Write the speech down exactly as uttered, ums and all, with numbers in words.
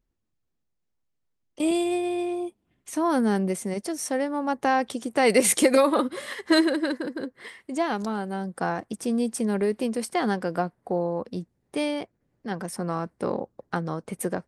ええ、そうなんですね。ちょっとそれもまた聞きたいですけど。じゃあまあなんか一日のルーティンとしてはなんか学校行って、なんかその後、あの哲学